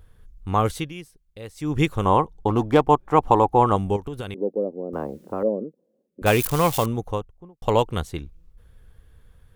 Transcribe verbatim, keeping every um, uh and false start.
Mercedes এছ.ইউ.ভি.খনৰ অনুজ্ঞাপত্ৰ ফলকৰ নম্বৰটো জানিব পৰা হোৱা নাই কাৰণ গাড়ীখনৰ সন্মুখত কোনো ফলক নাছিল।